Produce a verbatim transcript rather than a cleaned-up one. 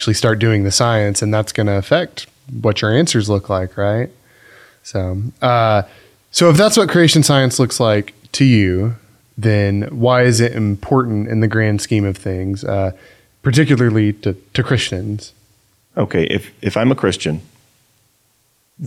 actually start doing the science, and that's going to affect what your answers look like, right? So, uh, so if that's what creation science looks like to you, then why is it important in the grand scheme of things, uh, particularly to, to Christians? Okay, if if I'm a Christian,